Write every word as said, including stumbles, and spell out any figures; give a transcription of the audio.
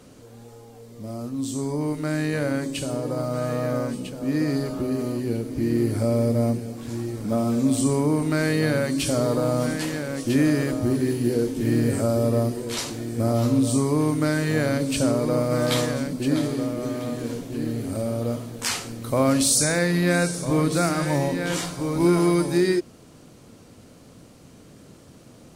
منظومه کرم بی بی بی حرم، منظومه کرم بی بی بی حرم، منظومه کرم بی بی حرم. کاش سید بودم و بودی